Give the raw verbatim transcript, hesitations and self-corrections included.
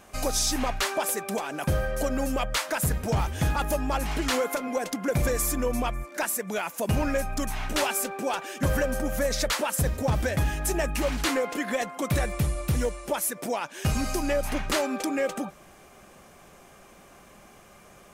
Koshima passe douane, konou m'a cassé bois. Avant mal pilou et fais-moi W, sinon m'a cassé bras. Faut mouler tout poids, c'est poids. Yo v'lait m'prouver, j'sais pas c'est quoi. Ben, t'y n'est guillaume, t'y n'est plus red côté. Yo passe poids. M'tourne pour pomme, m'tourne pour